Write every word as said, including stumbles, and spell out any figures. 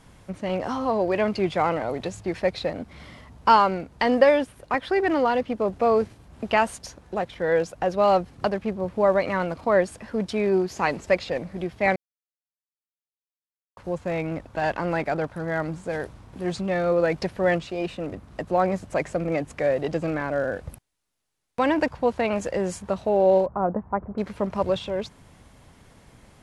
and saying, oh, we don't do genre, we just do fiction. Um, and there's actually been a lot of people, both guest lecturers as well as other people who are right now in the course, who do science fiction, who do fan. Cool thing that unlike other programs, there there's no like differentiation. As long as it's like something that's good, it doesn't matter. One of the cool things is the whole uh, the fact that people from publishers